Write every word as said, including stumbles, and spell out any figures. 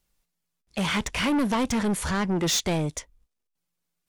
Er hat keine weiteren Fragen gestellt.